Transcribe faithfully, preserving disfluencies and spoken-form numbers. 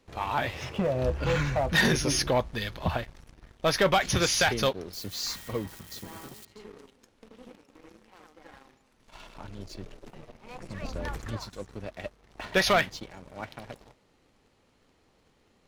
Bye. Yeah, there's a squad nearby. Let's go back to the setup. Have spoken to me. I need to. I need to talk with it. This way.